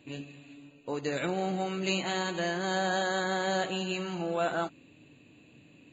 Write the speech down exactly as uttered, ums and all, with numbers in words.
ادْعُوهُمْ لِآبَائِهِمْ هُوَ أَقْسَطُ